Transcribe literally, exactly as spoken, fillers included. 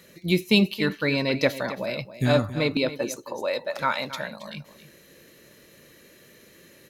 you think you're free in a different way, yeah. uh, maybe a physical way, but not internally.